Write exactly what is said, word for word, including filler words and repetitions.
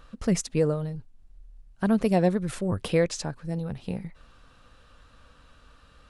A place to be alone in. I don't think I've ever before cared to talk with anyone here.